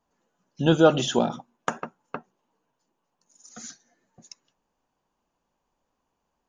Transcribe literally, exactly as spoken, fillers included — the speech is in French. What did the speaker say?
Neuf heures du soir.